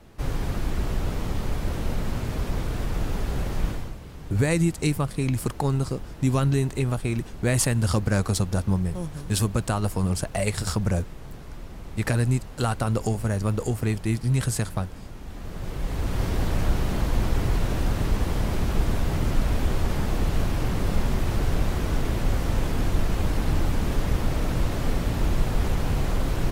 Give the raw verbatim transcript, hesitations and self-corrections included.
Wij die het evangelie verkondigen, die wandelen in het evangelie, wij zijn de gebruikers op dat moment. Uh-huh. Dus we betalen voor onze eigen gebruik. Je kan het niet laten aan de overheid, want de overheid heeft niet gezegd van...